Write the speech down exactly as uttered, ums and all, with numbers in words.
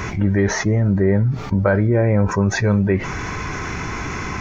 si descienden varía en función de